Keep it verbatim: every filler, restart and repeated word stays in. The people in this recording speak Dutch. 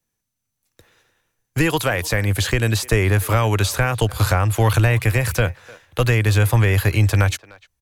Wereldwijd zijn in verschillende steden vrouwen de straat opgegaan voor gelijke rechten. Dat deden ze vanwege internationale